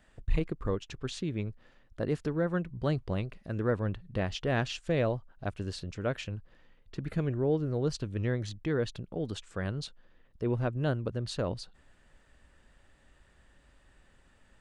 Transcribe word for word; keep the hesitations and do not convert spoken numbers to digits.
opaque approach to perceiving that if the Reverend blank blank and the Reverend dash dash fail after this introduction to become enrolled in the list of Veneering's dearest and oldest friends, they will have none but themselves.